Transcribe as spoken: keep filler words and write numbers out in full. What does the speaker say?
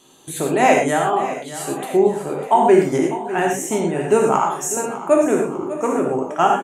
Le Soleil, hein, qui se trouve en Bélier, un signe de Mars, comme le, comme le vôtre. Hein.